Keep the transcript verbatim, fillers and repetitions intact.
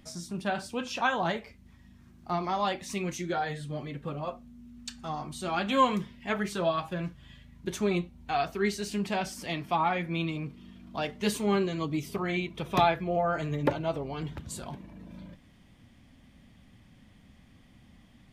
system test, which I like. Um, I like seeing what you guys want me to put up. Um, so I do them every so often, between uh, three system tests and five, meaning like this one, then there'll be three to five more, and then another one. So.